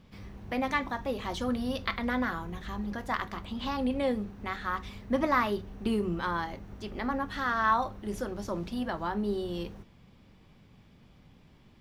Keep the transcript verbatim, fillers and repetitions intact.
เป็นอาการปกติค่ะช่วงนี้หน้าหนาวนะคะมันก็จะอากาศแห้งๆนิดนึงนะคะไม่เป็นไรดื่มจิบน้ำมันมะพร้าวหรือส่วนผสมที่แบบว่ามี